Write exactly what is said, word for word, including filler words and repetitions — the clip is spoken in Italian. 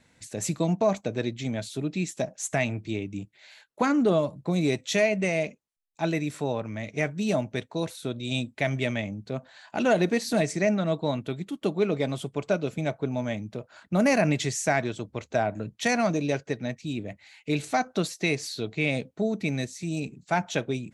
si comporta da regime assolutista, sta in piedi. Quando, come dire, cede alle riforme e avvia un percorso di cambiamento, allora le persone si rendono conto che tutto quello che hanno sopportato fino a quel momento non era necessario sopportarlo, c'erano delle alternative, e il fatto stesso che Putin si faccia quei